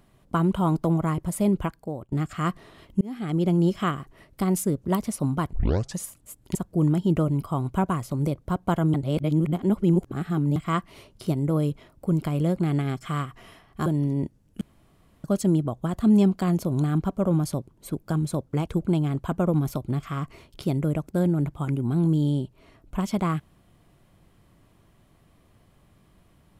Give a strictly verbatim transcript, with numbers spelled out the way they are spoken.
ปั๊มทองตรงรายพระเส้นพระโกฐนะคะเนื้อหามีดังนี้ค่ะการสืบราชสมบัติสกุลมหิดลของพระบาทสมเด็จพระปรมินทรเดชนวิมุตติมหาหัมนะคะเขียนโดยคุณไกรเลิกนานาค่ะก็จะมีบอกว่าธรรมเนียมการส่งน้ำพระบรมศพสุกรรมศพและทุกในงานพระบรมศพนะคะเขียนโดยดร.นนทพรอยู่มั่งมีพระชดา